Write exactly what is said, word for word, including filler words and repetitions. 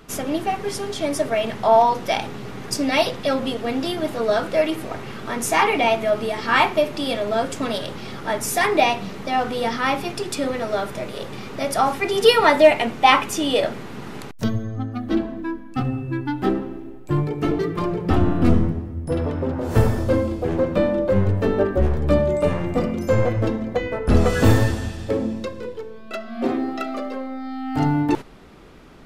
seventy-five percent chance of rain all day. Tonight, it will be windy with a low of thirty-four. On Saturday, there will be a high of fifty and a low of twenty-eight. On Sunday, there will be a high of fifty-two and a low of thirty-eight. That's all for D J Weather, and back to you.